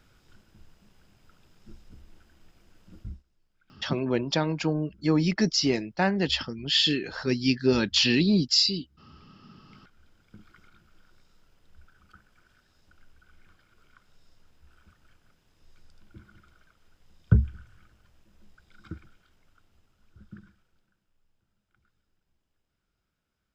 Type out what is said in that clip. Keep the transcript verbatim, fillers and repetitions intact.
成文章中有一个简单的程式和一个直译器。